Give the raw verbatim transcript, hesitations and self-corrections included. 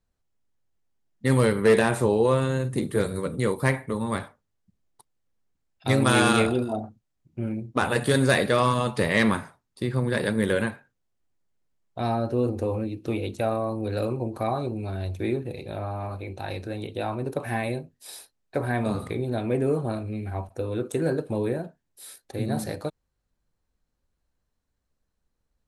Nhưng mà về đa số ờ, thị trường vẫn nhiều khách đúng không ạ? Nhưng Ờ, nhiều mà nhiều nhưng mà ừ. bạn là chuyên dạy cho trẻ em à chứ không dạy cho người lớn à? Ờ, tôi thường thường thì tôi dạy cho người lớn cũng có, nhưng mà chủ yếu thì ờ, hiện tại tôi đang dạy cho mấy đứa cấp hai á. Cấp hai mà Ờ. kiểu như là mấy đứa mà học từ lớp chín lên lớp mười á, thì nó Ừ. sẽ có